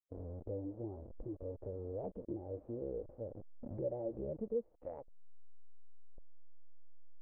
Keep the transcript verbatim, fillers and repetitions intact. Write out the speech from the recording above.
They want people to recognize you. It's a good idea to distract